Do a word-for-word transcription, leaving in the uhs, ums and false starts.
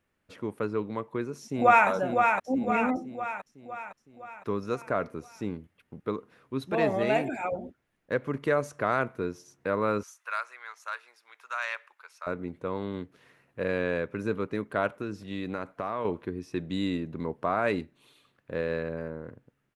Acho que eu vou fazer alguma coisa assim. Guarda, guarda, guarda, guarda. Todas as cartas, sim. Tipo, pelo... Os presentes... Bom, legal. É porque as cartas, elas trazem mensagens muito da época, sabe? Então, é... por exemplo, eu tenho cartas de Natal que eu recebi do meu pai. É...